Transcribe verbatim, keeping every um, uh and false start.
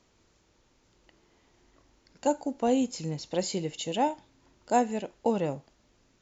как упоительны спросили вчера кавер орел